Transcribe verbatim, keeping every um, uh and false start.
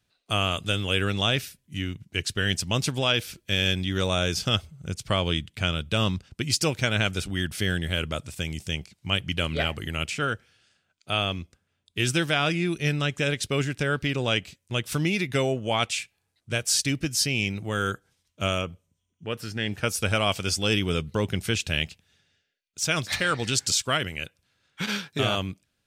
Uh, then later in life, you experience a bunch of life and you realize, huh, it's probably kind of dumb, but you still kind of have this weird fear in your head about the thing you think might be dumb yeah. now, but you're not sure. Um, is there value in like that exposure therapy to like, like for me to go watch that stupid scene where, uh, what's his name cuts the head off of this lady with a broken fish tank? It sounds terrible just describing it. Yeah. Um,